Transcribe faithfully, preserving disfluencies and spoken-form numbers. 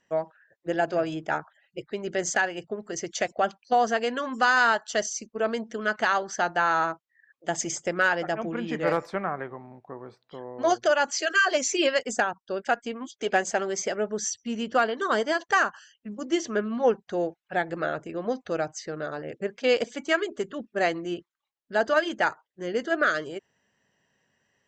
della tua vita. E quindi pensare che comunque se c'è qualcosa che non va, c'è sicuramente una causa da, da sistemare, Ma da è un principio pulire. razionale comunque questo. Molto razionale, sì, è- esatto. Infatti molti pensano che sia proprio spirituale. No, in realtà il buddismo è molto pragmatico, molto razionale, perché effettivamente tu prendi la tua vita nelle tue mani